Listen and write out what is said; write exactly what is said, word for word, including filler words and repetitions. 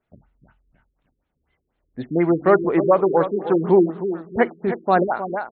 This may refer to a brother or sister who practice salah